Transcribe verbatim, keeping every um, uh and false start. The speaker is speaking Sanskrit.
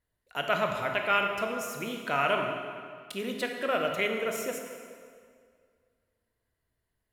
अतः भाटकार्थं स्वीकारं किरिचक्ररथेन्द्रस्य